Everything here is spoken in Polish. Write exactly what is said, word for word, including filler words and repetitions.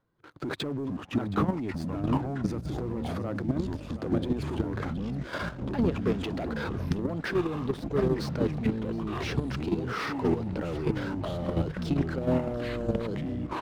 Chciałbym na koniec nam zacytować fragment, to będzie niespodzianka. A niech będzie tak. Włączyłem do swojej ostatniej książki Szkoła Trawy a kilka